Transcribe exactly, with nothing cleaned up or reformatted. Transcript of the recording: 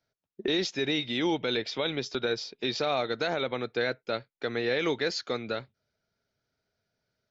Eesti riigi juubeliks valmistudes ei saa aga tähelepanuta jätta ka meie elukeskkonda.